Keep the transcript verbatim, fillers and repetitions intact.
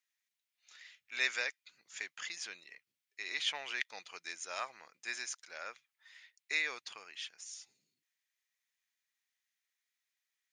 L'évêque fait prisonnier et échangé contre des armes, des esclaves et autres richesses.